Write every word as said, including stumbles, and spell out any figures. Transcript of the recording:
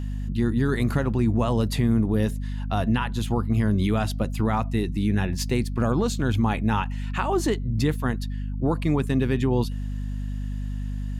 You're you're incredibly well attuned with uh, not just working here in the U S, but throughout the, the United States, but our listeners might not. How is it different working with individuals